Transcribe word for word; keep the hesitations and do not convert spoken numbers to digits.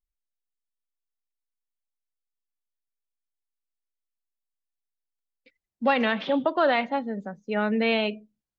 Bueno, es que un poco da esa sensación de